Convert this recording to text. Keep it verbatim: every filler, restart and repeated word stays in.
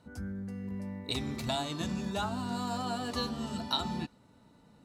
Im kleinen Laden am